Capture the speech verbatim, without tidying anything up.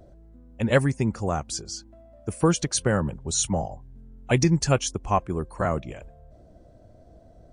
And everything collapses. The first experiment was small. I didn't touch the popular crowd yet.